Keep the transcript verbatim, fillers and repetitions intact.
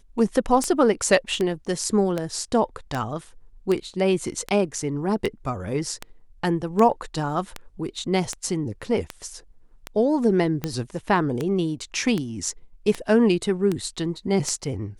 With the possible exception of the smaller stock dove, which lays its eggs in rabbit burrows, and the rock dove, which nests in the cliffs, all the members of the family need trees, if only to roost and nest in.